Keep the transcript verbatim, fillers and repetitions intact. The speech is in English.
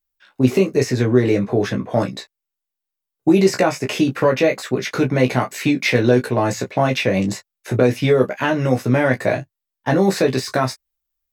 We think this is a really important point. We discussed the key projects which could make up future localized supply chains for both Europe and North America, and also discussed